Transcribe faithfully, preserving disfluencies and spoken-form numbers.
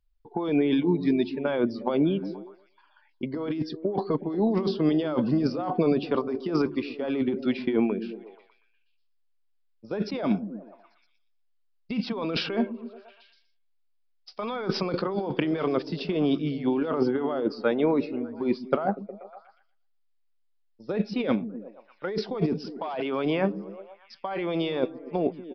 Спокойные люди начинают звонить и говорить: ох, какой ужас, у меня внезапно на чердаке запищали летучие мыши. Затем детеныши становятся на крыло примерно в течение июля, развиваются они очень быстро. Затем происходит спаривание. Спаривание, ну,